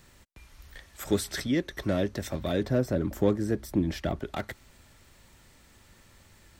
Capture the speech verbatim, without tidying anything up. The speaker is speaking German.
Frustriert knallt der Verwalter seinem Vorgesetzten den Stapel Akten